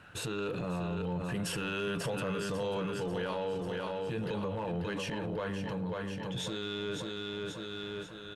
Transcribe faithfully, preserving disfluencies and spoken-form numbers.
是呃，我平时通常的时候，如果我要我要运动的话，我会去户外运动，户外运动就是是是是。